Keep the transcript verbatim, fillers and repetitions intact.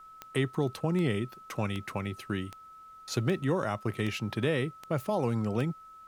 April twenty-eighth, twenty twenty-three. Submit your application today by following the link